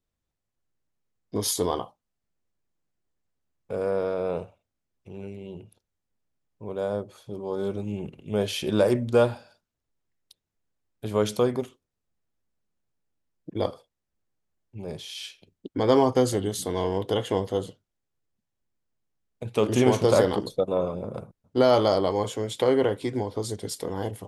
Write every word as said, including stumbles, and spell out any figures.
نص ملعب. آه... مم، ولعب في البايرن. ماشي، اللعيب ده شفايشتايجر. لا. ماشي. ما ده معتزل يس، انا ما قلتلكش معتزل. انت قلت مش لي مش معتزل متأكد، عم. فانا لا لا لا، مش مش تايجر اكيد معتزل يس، انا عارف.